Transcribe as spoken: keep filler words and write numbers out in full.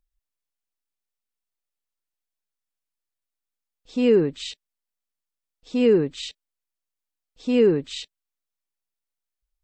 huge, huge, huge.